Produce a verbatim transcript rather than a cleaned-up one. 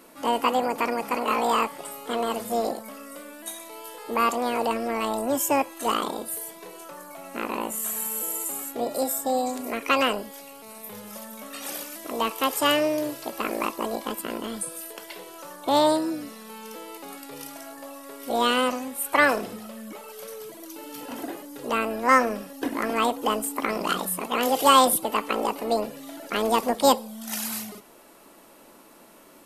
Dari tadi muter-muter nggak lihat energi barnya udah mulai nyusut guys, harus diisi makanan. Ada kacang, kita buat lagi kacang guys. Oke, biar strong dan long, long life dan strong guys. Oke lanjut guys, kita panjat tebing, panjat bukit.